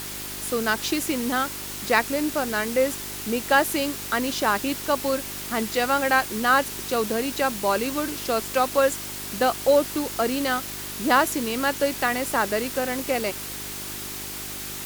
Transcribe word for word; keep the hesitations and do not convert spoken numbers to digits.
Sonakshi Sinha, Jacqueline Fernandes, Mika Singh आनी शाहिद कपूर हांचे वांगडा नाज चौधरीच्या Bollywood showstoppers the O two Aryna ह्या सिनेमांतय ताणें सादरीकरण केलें.